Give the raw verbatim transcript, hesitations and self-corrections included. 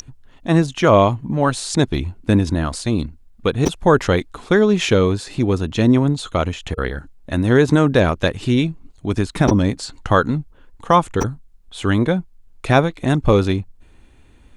and his jaw more snippy than is now seen. But his portrait clearly shows he was a genuine Scottish Terrier, and there is no doubt that he, with his kennel mates Tartan, Crofter, Syringa, Cavac, and Posey,